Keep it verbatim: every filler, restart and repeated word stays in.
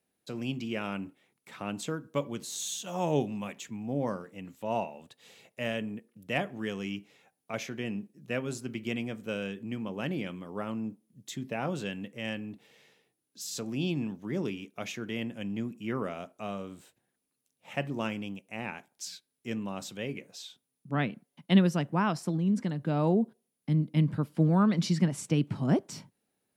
Celine Dion concert, but with so much more involved. And that really ushered in, that was the beginning of the new millennium around two thousand. And Celine really ushered in a new era of headlining acts in Las Vegas. Right. And it was like, wow, Celine's going to go and, and perform and she's going to stay put.